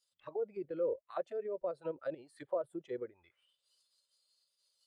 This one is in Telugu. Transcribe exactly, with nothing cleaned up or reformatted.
భగవద్గీతలో ఆచార్యోపాసనం అని సిఫార్సు చేయబడింది.